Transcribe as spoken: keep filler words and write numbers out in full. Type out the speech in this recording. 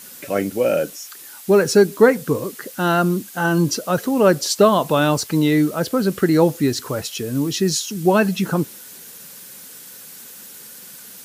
kind words. Well, it's a great book, um, and I thought I'd start by asking you, I suppose, a pretty obvious question, which is, why did you come